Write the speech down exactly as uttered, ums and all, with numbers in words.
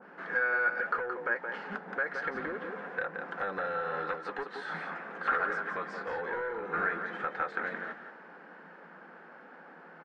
Uh, a cold back, backs can be good. Yeah, and uh, that's the puts. So puts, oh yeah, great, fantastic.